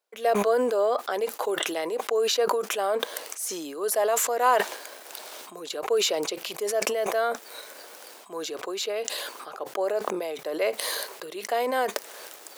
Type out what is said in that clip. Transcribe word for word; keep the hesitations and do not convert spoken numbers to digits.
बंद आनी खोटल्यांनी पयशे गुठलावन सी ई ओ जाला फरार. म्हज्या पयशांचें कितें जातलें आतां? म्हजे पयशे म्हाका परत मेळटले तरी काय नात.